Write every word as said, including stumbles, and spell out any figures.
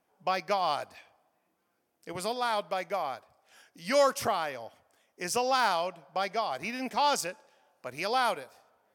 by God. It was allowed by God. Your trial is allowed by God. He didn't cause it, but he allowed it.